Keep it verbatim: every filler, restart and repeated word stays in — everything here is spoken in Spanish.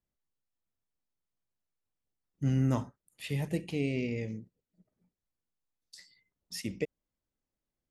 No, fíjate que sí,